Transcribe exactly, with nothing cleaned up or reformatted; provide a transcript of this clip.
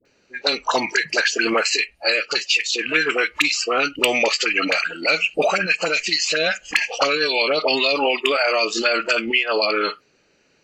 birden kompleksleştirilmesi hayata geçirilir ve kısmen bombasta gömerilir. Ukrayna tarafı ise paralel olarak onların olduğu arazilerde minaları